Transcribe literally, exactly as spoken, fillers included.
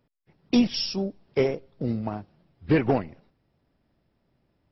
Isso é uma vergonha.